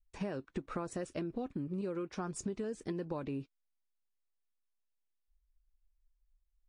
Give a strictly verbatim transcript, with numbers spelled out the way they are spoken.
help to process important neurotransmitters in the body.